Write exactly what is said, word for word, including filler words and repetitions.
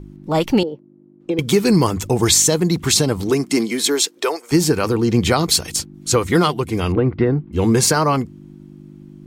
like me. In a given month, over seventy percent of LinkedIn users don't visit other leading job sites. So if you're not looking on LinkedIn, you'll miss out on